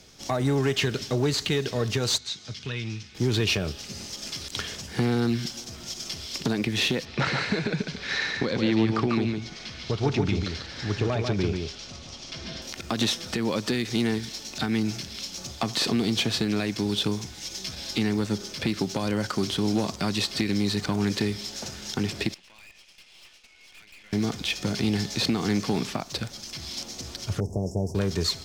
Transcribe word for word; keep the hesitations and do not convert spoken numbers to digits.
Are you, Richard, a whiz kid or just a plain musician? Um, I don't give a shit. Whatever, Whatever you want to call, call me. me. What would you be? Would you like to be? I just do what I do, you know. I mean, I'm, just, I'm not interested in labels or, you know, whether people buy the records or what. I just do the music I want to do. And if people buy it, thank you very much. But, you know, it's not an important factor. I thought I'd translate this.